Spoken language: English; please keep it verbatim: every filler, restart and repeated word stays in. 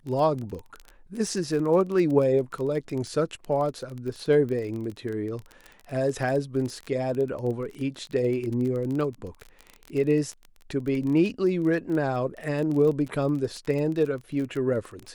logbook. This is an orderly way of collecting such parts of the surveying material as has been scattered over each day in your notebook. It is to be neatly written out and will become the standard of future reference.